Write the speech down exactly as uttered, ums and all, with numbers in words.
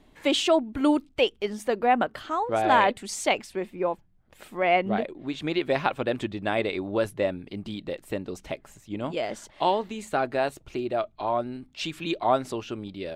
official blue tick Instagram accounts right. lah, to sex with your friend. Right, which made it very hard for them to deny that it was them, indeed, that sent those texts, you know? Yes. All these sagas played out on, chiefly on social media.